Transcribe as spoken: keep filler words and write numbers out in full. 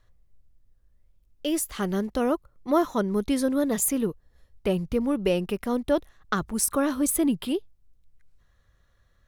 এই স্থানান্তৰক মই সন্মতি জনোৱা নাছিলোঁ। তেন্তে মোৰ বেংক একাউণ্টত আপোচ কৰা হৈছে নেকি?